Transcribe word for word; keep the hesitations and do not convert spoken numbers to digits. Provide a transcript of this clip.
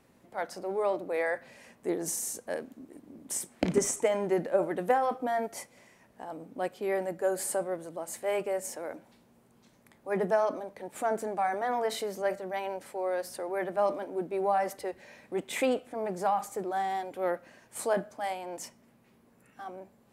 parts of the world where there's uh, distended overdevelopment, um, like here in the ghost suburbs of Las Vegas, or where development confronts environmental issues like the rainforests, or where development would be wise to retreat from exhausted land or floodplains. Um,